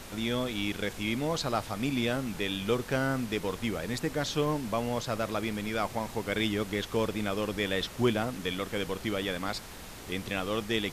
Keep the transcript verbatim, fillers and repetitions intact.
Y recibimos a la familia del Lorca Deportiva. En este caso vamos a dar la bienvenida a Juanjo Carrillo, que es coordinador de la escuela del Lorca Deportiva y además entrenador del equipo.